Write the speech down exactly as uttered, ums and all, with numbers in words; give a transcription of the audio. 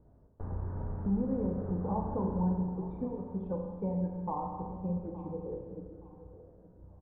Nereus is also one of the two official standard fonts of Cambridge University.